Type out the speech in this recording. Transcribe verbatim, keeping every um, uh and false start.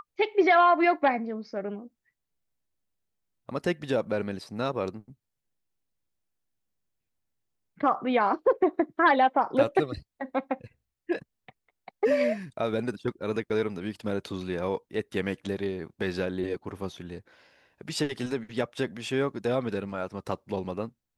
Tek bir cevabı yok bence bu sorunun. Ama tek bir cevap vermelisin. Ne yapardın? Tatlı ya. Hala tatlı. Tatlı mı? Abi ben de çok arada kalıyorum da büyük ihtimalle tuzlu ya. O et yemekleri, bezelye, kuru fasulye. Bir şekilde yapacak bir şey yok. Devam ederim hayatıma tatlı olmadan.